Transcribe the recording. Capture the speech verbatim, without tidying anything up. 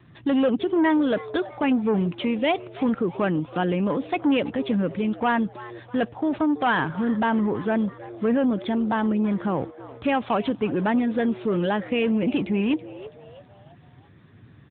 Lực lượng chức năng lập tức khoanh vùng truy vết, phun khử khuẩn và lấy mẫu xét nghiệm các trường hợp liên quan, lập khu phong tỏa hơn ba mươi hộ dân với hơn một trăm ba mươi nhân khẩu. Theo Phó Chủ tịch Ủy ban nhân dân phường La Khê Nguyễn Thị Thúy,